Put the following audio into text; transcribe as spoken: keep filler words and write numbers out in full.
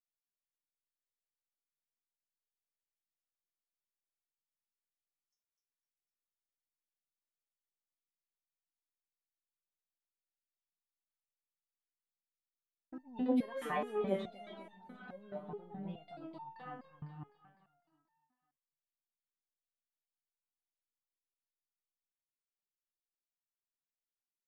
你不觉得孩子也是这个人也好，男的也长得不好看？